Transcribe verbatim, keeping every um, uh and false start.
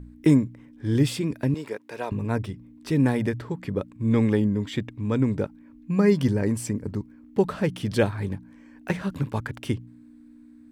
ꯏꯪ ꯂꯤꯁꯤꯡ ꯑꯅꯤꯒ ꯇꯔꯥꯃꯉꯥꯒꯤ ꯆꯦꯟꯅꯥꯏꯗ ꯊꯣꯛꯈꯤꯕ ꯅꯣꯡꯂꯩ-ꯅꯨꯡꯁꯤꯠ ꯃꯅꯨꯡꯗ ꯃꯩꯒꯤ ꯂꯥꯏꯟꯁꯤꯡ ꯑꯗꯨ ꯄꯣꯈꯥꯏꯈꯤꯗ꯭ꯔꯥ ꯍꯥꯏꯅ ꯑꯩꯍꯥꯛꯅ ꯄꯥꯈꯠꯈꯤ ꯫